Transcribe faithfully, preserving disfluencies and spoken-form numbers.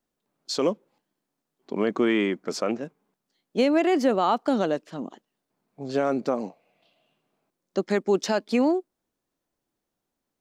सुनो, तुम्हें कोई पसंद है? ये मेरे जवाब का गलत सवाल। जानता हूँ। तो फिर पूछा क्यों?